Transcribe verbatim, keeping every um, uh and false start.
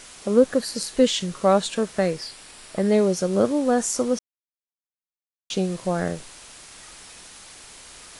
A look of suspicion crossed her face, and there was a little less solicitude. She inquired,